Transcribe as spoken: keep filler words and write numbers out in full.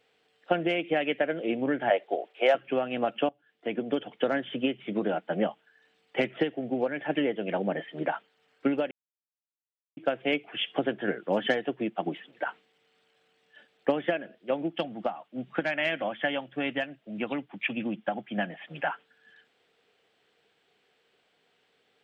현재의 계약에 따른 의무를 다했고 계약 조항에 맞춰 대금도 적절한 시기에 지불해왔다며 대체 공급원을 찾을 예정이라고 말했습니다. 불가리아 가스의 구십 퍼센트를 러시아에서 구입하고 있습니다. 러시아는 영국 정부가 우크라이나의 러시아 영토에 대한 공격을 부추기고 있다고 비난했습니다.